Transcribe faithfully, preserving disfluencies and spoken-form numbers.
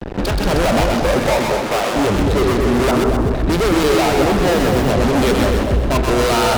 chắc chắn là bạn sẽ còn một vài điểm chưa được lắm. Ví dụ như là cái nút home của thẻ bảo hiểm này, hoặc là